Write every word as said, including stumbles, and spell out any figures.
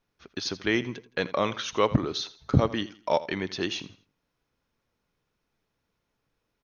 is a blatant and unscrupulous copy or imitation.